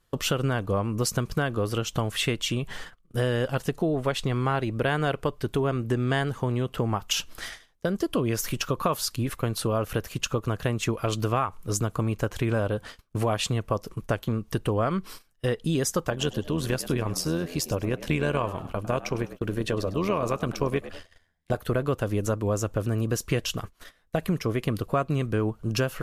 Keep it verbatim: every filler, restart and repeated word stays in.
obszernego, dostępnego zresztą w sieci artykułu właśnie Mary Brenner pod tytułem The Man Who Knew Too Much. Ten tytuł jest hitchcockowski, w końcu Alfred Hitchcock nakręcił aż dwa znakomite thrillery właśnie pod takim tytułem. I jest to także tytuł zwiastujący historię thrillerową, prawda? Człowiek, który wiedział za dużo, a zatem człowiek, dla którego ta wiedza była zapewne niebezpieczna. Takim człowiekiem dokładnie był Jeffrey